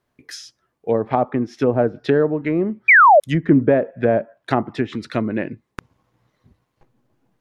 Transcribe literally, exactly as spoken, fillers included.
or if Hopkins still has a terrible game, you can bet that competition's coming in.